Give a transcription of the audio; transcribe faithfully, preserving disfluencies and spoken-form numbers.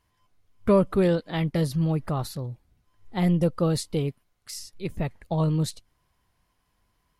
Torquil enters Moy Castle, and the curse takes effect almost